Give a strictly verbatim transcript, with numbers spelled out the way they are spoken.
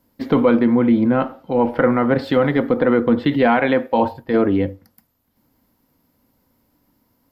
Cristóbal de Molina offre una versione che potrebbe conciliare le opposte teorie.